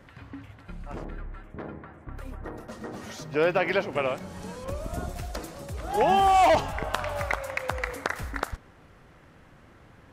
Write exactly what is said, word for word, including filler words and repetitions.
Yo desde aquí le supero, ¿eh? ¡Oh!